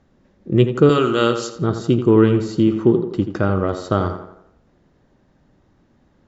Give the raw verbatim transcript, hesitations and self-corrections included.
Nicole loves Nasi Goreng Seafood Tiga Rasa